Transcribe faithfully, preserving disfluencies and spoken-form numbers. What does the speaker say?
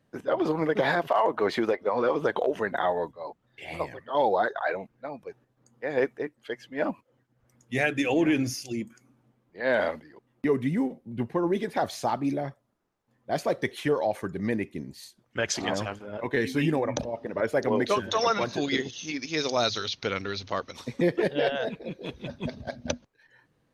That was only like a half hour ago. She was like, no, that was like over an hour ago. Damn. I was like, oh, I, I don't know. But yeah, it, it fixed me up. You had the Odin sleep. Yeah. Yo, do you do Puerto Ricans have Sabila? That's like the cure-all for Dominicans. Mexicans uh, have that. Okay, so you know what I'm talking about. It's like a well, mix don't, of... Don't let him fool you. He, he has a Lazarus pit under his apartment.